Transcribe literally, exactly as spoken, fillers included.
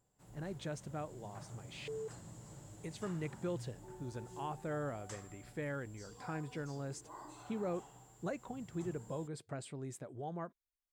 and I just about lost my shit. It's from Nick Bilton, who's an author, a Vanity Fair and New York Times journalist. He wrote, Litecoin tweeted a bogus press release that Walmart